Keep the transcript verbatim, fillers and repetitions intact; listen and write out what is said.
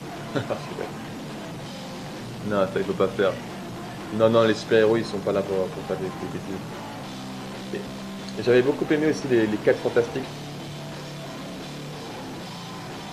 Non, ça il faut pas faire. Non, non, les super-héros ils sont pas là pour, pour faire des, des bêtises. Et, et j'avais beaucoup aimé aussi les, les quatre fantastiques.